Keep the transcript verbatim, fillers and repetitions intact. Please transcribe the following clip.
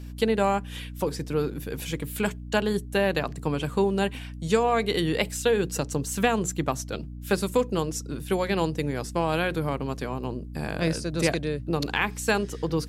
idag. Folk sitter och f- försöker flirta lite, det är alltid konversationer. Jag är ju extra utsatt som svensk i bastun. För så fort någon s- frågar någonting och jag svarar, då hör de att jag har någon, eh, ja, just det, då ska du... någon accent och då